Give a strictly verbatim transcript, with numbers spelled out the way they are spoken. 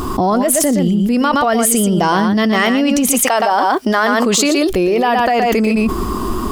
August ಅಲ್ಲಿ ವಿಮಾ ಪಾಲಿಸಿಯಿಂದ ನನ್ನ ಆನ್ಯುಯಿಟಿ ಸಿಕ್ಕಾಗ ನಾನು ಖುಷಿಯಲ್ಲಿ ತೇಲಾಡ್ತಾ ಇರ್ತೀನಿ.